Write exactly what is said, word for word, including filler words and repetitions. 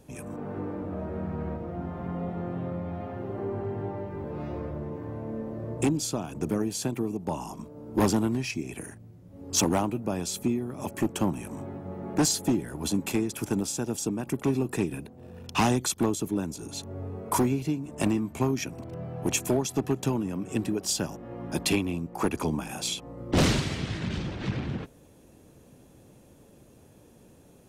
Inside the very center of the bomb was an initiator, surrounded by a sphere of plutonium. This sphere was encased within a set of symmetrically located, high-explosive lenses, creating an implosion which forced the plutonium into itself, attaining critical mass.